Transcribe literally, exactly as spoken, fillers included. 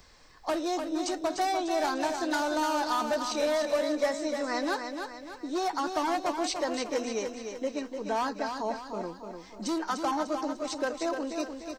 और ये मुझे पता है ये राना सनाउल्लाह और आबद शेर और इन जैसे जो है ना, ये आकाओं को खुश करने के लिए, लेकिन खुदा का खौफ करो। जिन आकाओं को तुम खुश करते हो उनके